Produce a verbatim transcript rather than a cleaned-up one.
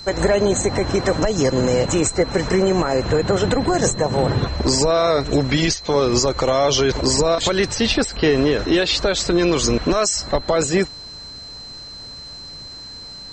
Под границей какие-то военные действия предпринимают, то это уже другой разговор. За убийство, за кражи, за политические нет. Я считаю, что не нужно. Нас оппозиция.